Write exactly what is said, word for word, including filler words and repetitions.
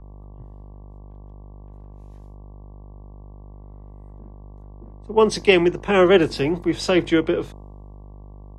So once again, with the power of editing, we've saved you a bit of